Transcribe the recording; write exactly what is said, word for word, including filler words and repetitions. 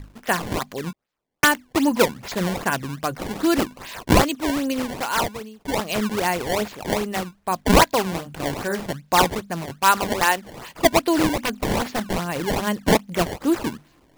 Kahapon at tumugong sa nasabing pagsusuri. Manipong minuto away nito ang N B I S ay nagpapatong ng pressure sa budget ng mga pamahalaan sa patuloy na pagtumas ng pangailangan at gastusin